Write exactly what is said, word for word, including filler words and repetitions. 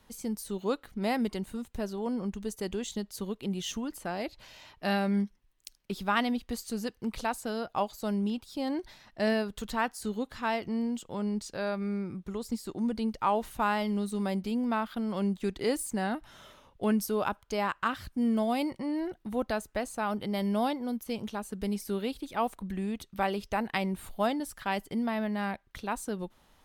bisschen zurück, mehr mit den fünf Personen und du bist der Durchschnitt zurück in die Schulzeit. Ähm, ich war nämlich bis zur siebten Klasse auch so ein Mädchen, äh, total zurückhaltend und ähm, bloß nicht so unbedingt auffallen, nur so mein Ding machen und gut ist, ne? Und so ab der achten, neunten wurde das besser und in der neunten und zehnten Klasse bin ich so richtig aufgeblüht, weil ich dann einen Freundeskreis in meiner Klasse bekommen